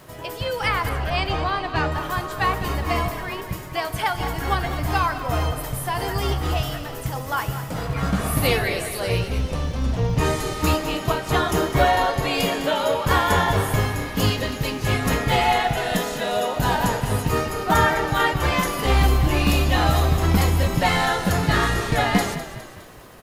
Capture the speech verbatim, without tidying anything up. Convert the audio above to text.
If you ask anyone about the hunchback in the belfry, they'll tell you that one of the gargoyles suddenly came to life. Seriously. We can watch on the world below us, even things you would never show us. Far and wide we're simply known as the Bell.